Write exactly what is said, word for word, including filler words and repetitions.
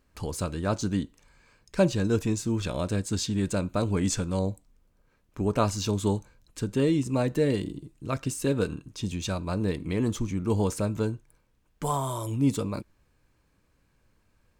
头萨的压制力，看起来乐天似乎想要在这系列战扳回一城哦。不过大师兄说 Today is my day, lucky seven， 七局下满垒没人出局，落后三分，棒逆转满。